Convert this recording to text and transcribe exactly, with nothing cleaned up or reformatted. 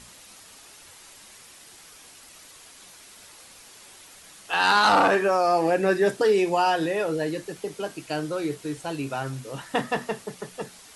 Ah, no, bueno, yo estoy igual, ¿eh? O sea, yo te estoy platicando y estoy salivando.